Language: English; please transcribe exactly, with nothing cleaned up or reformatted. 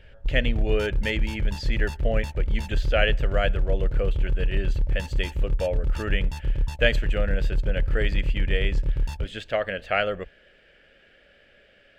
Kennywood, maybe even Cedar Point, but you've decided to ride the roller coaster that is Penn State football recruiting. Thanks for joining us. It's been a crazy few days. I was just talking to Tyler before.